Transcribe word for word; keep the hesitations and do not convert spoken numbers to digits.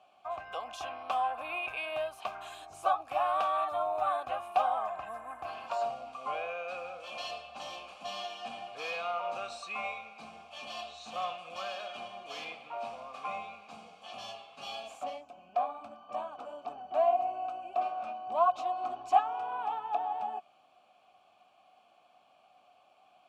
Don't you know he is some kind of wonderful? Somewhere beyond the sea, somewhere waiting for me, sitting on the dock of the bay, watching the tide.